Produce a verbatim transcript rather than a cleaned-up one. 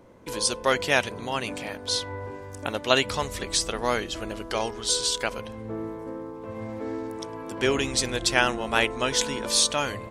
Fevers that broke out in the mining camps, and the bloody conflicts that arose whenever gold was discovered. The buildings in the town were made mostly of stone,